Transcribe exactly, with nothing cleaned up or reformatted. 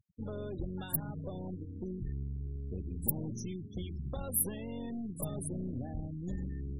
but you're my bone to beat. Baby, won't you keep buzzing, buzzing round me?